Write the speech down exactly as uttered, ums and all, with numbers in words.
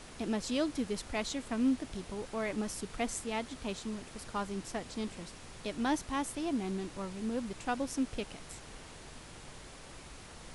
It must yield to this pressure from the people, or it must suppress the agitation which was causing such interest. It must pass the amendment or remove the troublesome pickets.